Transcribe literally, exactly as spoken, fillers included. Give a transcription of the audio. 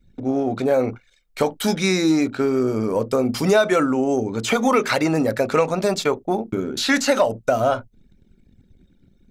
그리고 그냥 격투기 그 어떤 분야별로 그 최고를 가리는 약간 그런 컨텐츠였고 그 실체가 없다.